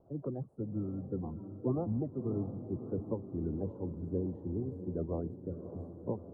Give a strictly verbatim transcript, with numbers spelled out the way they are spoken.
e-commerce de demain. On a une méthodologie qui est très forte, qui est le merchant design chez nous, c'est d'avoir une expertise forte